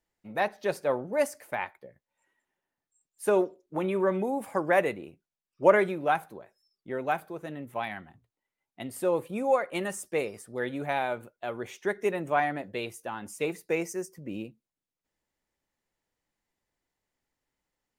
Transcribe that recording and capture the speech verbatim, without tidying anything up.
That's just a risk factor. So when you remove heredity, what are you left with? You're left with an environment. And so if you are in a space where you have a restricted environment based on safe spaces to be,